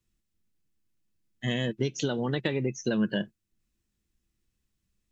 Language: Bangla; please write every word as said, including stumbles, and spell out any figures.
হ্যাঁ, দেখছিলাম অনেক আগে দেখছিলাম এটা।